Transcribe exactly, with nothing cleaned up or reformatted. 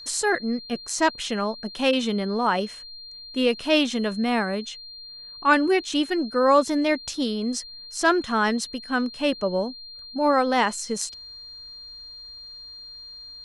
certain exceptional occasion in life, the occasion of marriage, on which even girls in their teens sometimes become capable, more or less hysterical.